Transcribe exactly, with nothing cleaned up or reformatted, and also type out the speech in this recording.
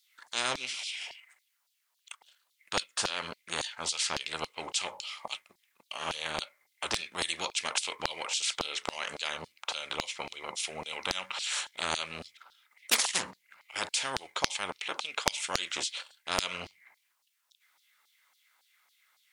Um, but um, yeah, as I say, Liverpool top. I I, uh, I didn't really watch much football. I watched the Spurs-Brighton game, turned it off when we went four nil down. Um, I had a terrible cough. I had a plucking cough for ages. Um,